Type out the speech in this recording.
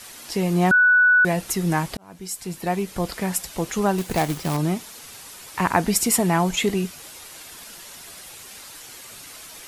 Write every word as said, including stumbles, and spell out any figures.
Ste nejakú motiváciu na to, aby ste zdravý podcast počúvali pravidelne a aby ste sa naučili